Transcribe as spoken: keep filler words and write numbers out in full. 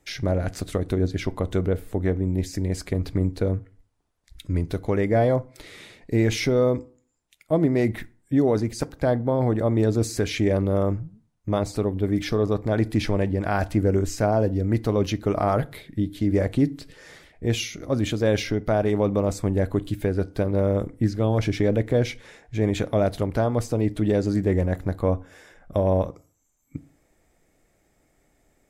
és már látszott rajta, hogy azért sokkal többre fogja vinni színészként, mint, mint a kollégája. És ami még jó az X-Factorban, hogy ami az összes ilyen Monster of the Week sorozatnál, itt is van egy ilyen átívelő szál, egy ilyen mythological arc, így hívják itt, és az is az első pár évadban azt mondják, hogy kifejezetten izgalmas és érdekes, és én is alá tudom támasztani, itt ugye ez az idegeneknek a, a